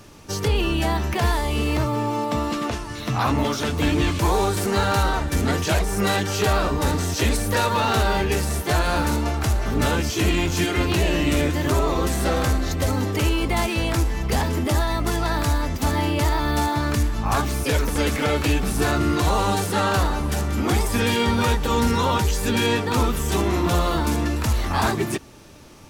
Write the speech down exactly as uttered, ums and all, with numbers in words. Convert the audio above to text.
А может и не поздно начать сначала с чистого листа. В ночи чернеет роза, что ты дарил, когда была твоя. А в сердце кровит заноза, мысли в эту ночь сведут с ума. А где